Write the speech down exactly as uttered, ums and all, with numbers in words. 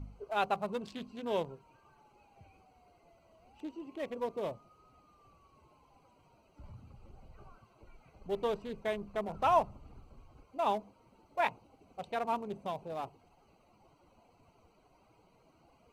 Ah, tá fazendo cheat de novo. Cheat de que que ele botou? Botou cheat ficar, ficar mortal? Não. Ué, acho que era mais munição, sei lá.